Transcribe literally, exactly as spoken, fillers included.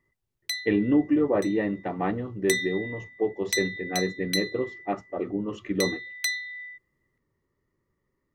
El núcleo varía en tamaño desde unos pocos centenares de metros hasta algunos kilómetros.